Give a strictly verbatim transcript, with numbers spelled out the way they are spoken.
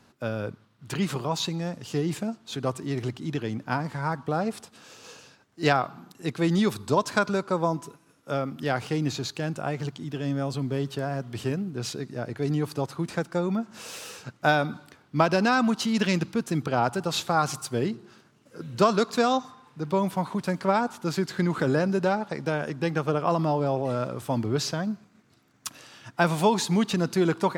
uh, drie verrassingen geven, zodat eigenlijk iedereen aangehaakt blijft. Ja, ik weet niet of dat gaat lukken, want um, ja, Genesis kent eigenlijk iedereen wel zo'n beetje, hè, het begin. Dus ik, ja, ik weet niet of dat goed gaat komen. Um, maar daarna moet je iedereen de put in praten, dat is fase twee. Dat lukt wel, de boom van goed en kwaad. Er zit genoeg ellende daar. Ik, daar, ik denk dat we er allemaal wel uh, van bewust zijn. En vervolgens moet je natuurlijk toch